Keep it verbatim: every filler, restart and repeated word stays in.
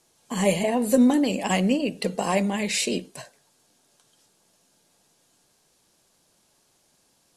I have the money I need to buy my sheep.